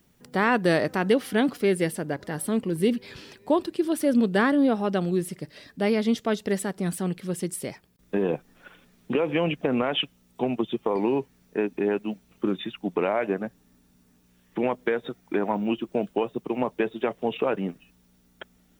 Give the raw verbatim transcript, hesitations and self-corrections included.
Tada, Tadeu Franco fez essa adaptação, inclusive. Conta o que vocês mudaram em O Roda Música. Daí a gente pode prestar atenção no que você disser. É. Gavião de Penacho, como você falou, é, é do Francisco Braga, né? Foi uma peça, é uma música composta por uma peça de Afonso Arinos.